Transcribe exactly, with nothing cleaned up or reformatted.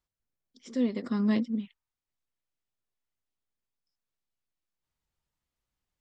一人で考えてみる。